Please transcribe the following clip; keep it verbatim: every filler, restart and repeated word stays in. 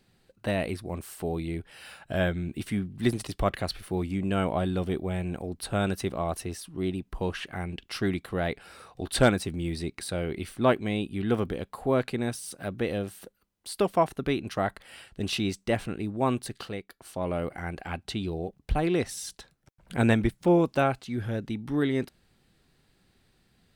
there is one for you. Um, if you listened to this podcast before, you know I love it when alternative artists really push and truly create alternative music. So if, like me, you love a bit of quirkiness, a bit of stuff off the beaten track, then she is definitely one to click, follow and add to your playlist. And then before that, you heard the brilliant